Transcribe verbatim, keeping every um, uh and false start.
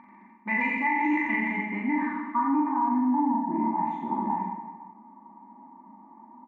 Bebekler ilk hareketlerini anne karnında yapmaya başlıyorlar.